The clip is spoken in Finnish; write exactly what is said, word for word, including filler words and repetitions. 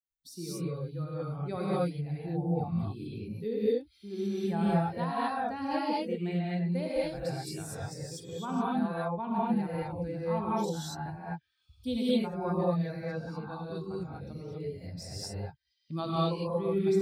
joihin huomio kiinnittyy. Ja tämä heti meidän tehtäväksi asiassa, jos valmentajakoulujen alussa kiinnittää huomiota siitä tutkimusliikkeessä. Me oltiin ryhmässä